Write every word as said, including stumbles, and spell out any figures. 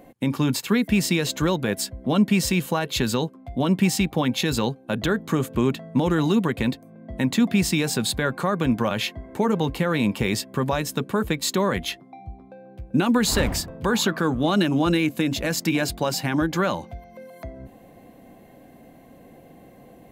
Includes three P C S drill bits, one P C flat chisel, one P C point chisel, a dirt-proof boot, motor lubricant, and two P C S of spare carbon brush. Portable carrying case provides the perfect storage. Number six. Berserker one and one eighth inch S D S Plus Hammer Drill.